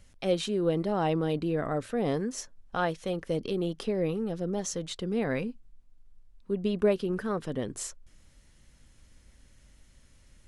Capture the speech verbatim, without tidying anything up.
As you and I, my dear, are friends, I think that any carrying of a message to Mary would be breaking confidence."